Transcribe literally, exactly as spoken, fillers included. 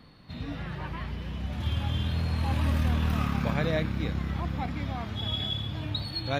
बाहर है क्या?